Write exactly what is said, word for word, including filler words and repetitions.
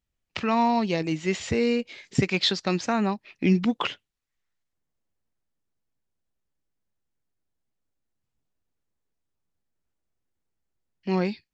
plans, il y a les essais, c'est quelque chose comme ça, non? Une boucle. Oui.